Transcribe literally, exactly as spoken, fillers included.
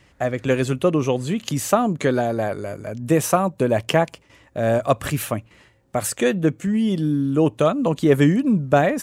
avec le résultat d'aujourd'hui, qu'il semble que la, la, la, la descente de la C A Q euh, a pris fin. Parce que depuis l'automne, donc il y avait eu une baisse